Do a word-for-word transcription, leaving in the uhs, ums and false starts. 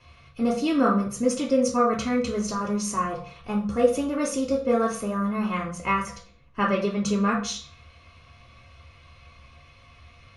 In a few moments Mister Dinsmore returned to his daughter's side, and placing the receipted bill of sale in her hands, asked, "Have I given too much?"